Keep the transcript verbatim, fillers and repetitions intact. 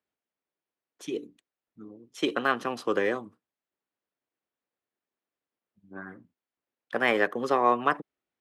Chị đúng, chị có nằm trong số đấy không? Đấy, cái này là cũng do mắt